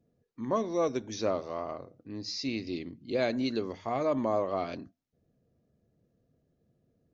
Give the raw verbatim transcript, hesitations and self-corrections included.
Meṛṛa deg uzaɣaṛ n Sidim, yeɛni lebḥer amerɣan.